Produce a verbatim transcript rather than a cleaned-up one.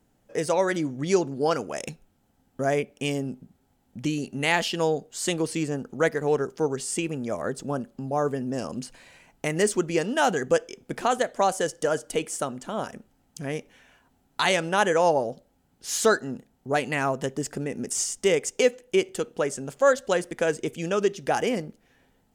has already reeled one away, right, in the national single-season record holder for receiving yards, one Marvin Mims. And this would be another, but because that process does take some time, right, I am not at all certain right now that this commitment sticks if it took place in the first place, because if you know that you got in,